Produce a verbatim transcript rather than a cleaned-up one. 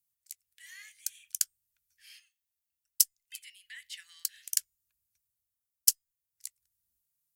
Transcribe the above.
میدونین بچه ها